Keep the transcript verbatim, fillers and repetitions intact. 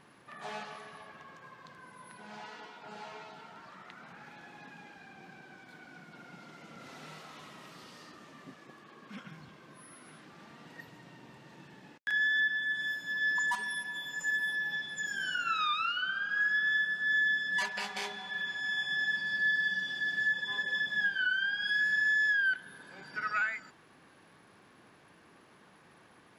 Move to the right.